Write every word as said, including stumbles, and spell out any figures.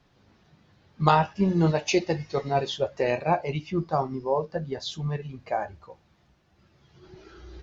Martin non accetta di tornare sulla Terra e rifiuta ogni volta di assumere l'incarico.